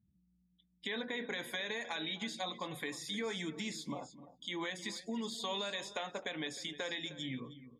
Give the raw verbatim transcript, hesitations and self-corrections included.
Kelkaj prefere aliĝis al konfesio judisma, kiu estis unusola restanta permesita religio.